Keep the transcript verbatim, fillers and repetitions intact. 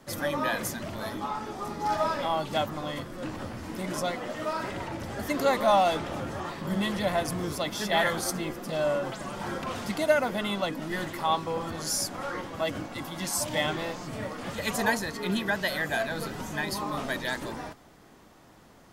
It's framed as simply. Oh, definitely. Things like I think like uh, Greninja has moves like Shadow Sneak to to get out of any like weird combos. Like if you just spam it. It's a nice edge, and he read the air dot. That was a nice move by Jackal.